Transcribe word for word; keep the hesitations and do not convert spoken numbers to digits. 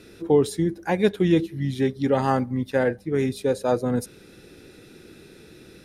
پرسید اگه تو یک ویژگی رو حمل می‌کردی و هیچ کس از آن